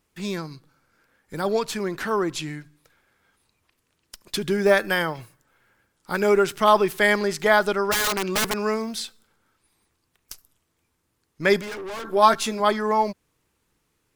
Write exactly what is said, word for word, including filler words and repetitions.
Him. And I want to encourage you to do that now. I know there's probably families gathered around in living rooms, maybe at work watching while you're on